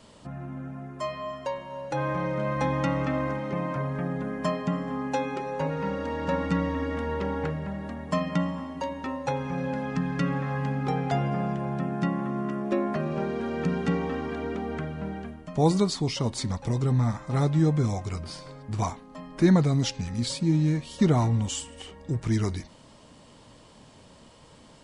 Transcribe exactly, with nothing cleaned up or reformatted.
Pozdrav slušalcima programa Radio Beograd dva. Tema današnje emisije je hiralnost u prirodi.